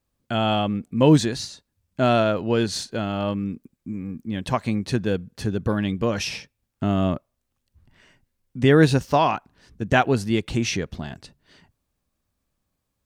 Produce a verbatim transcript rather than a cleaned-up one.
um, Moses uh, was um, you know talking to the to the burning bush, uh, there is a thought that that was the acacia plant.